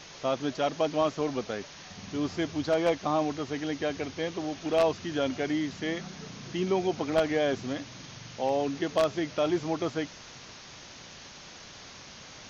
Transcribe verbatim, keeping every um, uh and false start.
साथ में चार पांच वहाँ से और बताए। तो उससे पूछा गया कहाँ मोटरसाइकिलें क्या करते हैं, तो वो पूरा उसकी जानकारी से तीन लोगों को पकड़ा गया है इसमें, और उनके पास इकतालीस मोटरसाइकिल